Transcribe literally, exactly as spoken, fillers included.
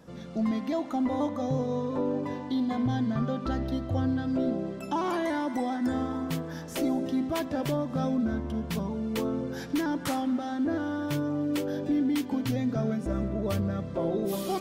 Umegeuka mbogo, ina maana ndo takikwa na mimi. Aya bwana, si ukipata boga unatupa ua. Napambana mimi kujenga, wenzangu wanapaua.